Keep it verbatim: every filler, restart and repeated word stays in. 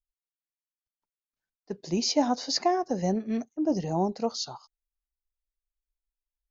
De plysje hat ferskate wenden en bedriuwen trochsocht.